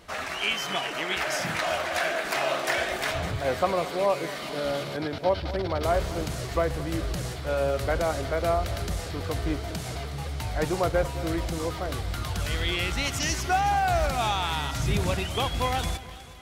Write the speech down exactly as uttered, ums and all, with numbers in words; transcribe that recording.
Ismail, here he is. Uh, Summoners War is uh, an important thing in my life to try to be uh, better and better to compete. I do my best to reach the World Final. Here he is, it's Ismail! See what he's got for us.